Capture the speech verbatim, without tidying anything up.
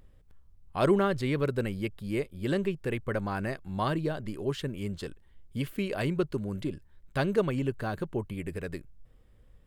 அருணா ஜெயவர்தன இயக்கிய இலங்கைத் திரைப்படமான மாரியா தி ஓஷன் ஏஞ்சல் இஃப்பி ஐம்பத்து மூன்றில் தங்க மயிலுக்காக போட்டியிடுகிறது.